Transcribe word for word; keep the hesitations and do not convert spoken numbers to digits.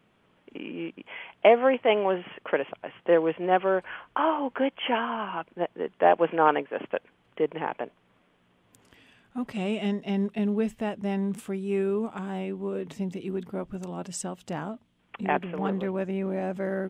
You, everything was criticized. There was never, oh, good job. That, that, that was non-existent. Didn't happen. Okay, and, and, and with that then for you, I would think that you would grow up with a lot of self-doubt. You Absolutely. Would wonder whether you were ever